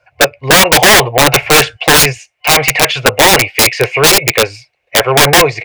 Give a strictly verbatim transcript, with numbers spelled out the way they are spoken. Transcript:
But lo and behold, one of the first plays times he touches the ball, he fakes a three because everyone knows